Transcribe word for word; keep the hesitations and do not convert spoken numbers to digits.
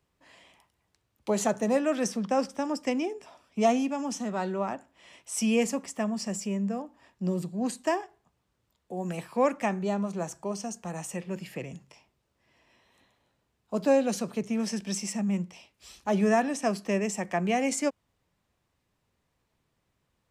pues a tener los resultados que estamos teniendo. Y ahí vamos a evaluar si eso que estamos haciendo nos gusta o mejor cambiamos las cosas para hacerlo diferente. Otro de los objetivos es precisamente ayudarles a ustedes a cambiar ese